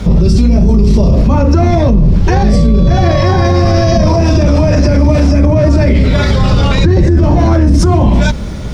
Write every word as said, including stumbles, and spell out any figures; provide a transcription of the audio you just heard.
Let's do that. Who the fuck? My dog. Hey, hey, hey, hey, wait a second, wait a second, wait a second, wait a second. This is the hardest song.